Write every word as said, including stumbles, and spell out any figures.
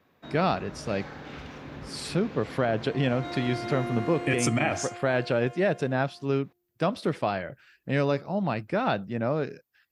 God, it's like super fragile, you know, to use the term from the book. It's a mess. Fra- fragile. It's, yeah, it's an absolute dumpster fire. And you're like, oh my God, you know,